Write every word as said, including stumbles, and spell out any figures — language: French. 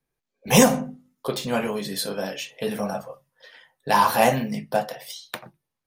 Mais non, continua le rusé sauvage, élevant la voix, la reine n'est pas ta fille.